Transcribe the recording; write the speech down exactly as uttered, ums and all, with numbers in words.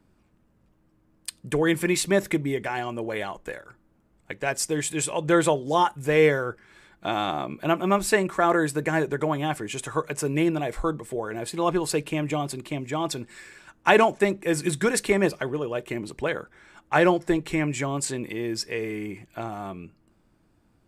Dorian Finney-Smith could be a guy on the way out there. Like that's there's there's there's a lot there, um, and I'm, I'm not saying Crowder is the guy that they're going after. It's just a, it's a name that I've heard before, and I've seen a lot of people say Cam Johnson, Cam Johnson. I don't think as as good as Cam is. I really like Cam as a player. I don't think Cam Johnson is a um,